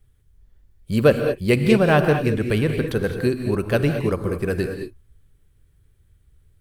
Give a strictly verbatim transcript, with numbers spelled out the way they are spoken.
இவர் யக்ஞவராகர் என்று பெயர் பெற்றதற்கு ஒரு கதை கூறப்படுகிறது.